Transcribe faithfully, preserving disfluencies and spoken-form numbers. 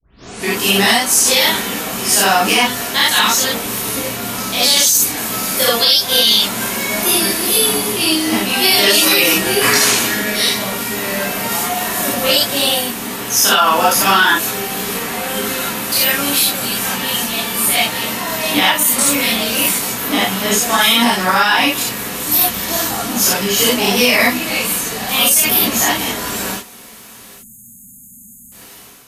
thirteen minutes? Yeah. So, yeah. That's awesome. It's just the wait game. Just waiting. Wait game. So, what's going on? Jeremy should be coming in a second. Yes. Yeah, his plane has arrived. So he should be here. Any second. Second.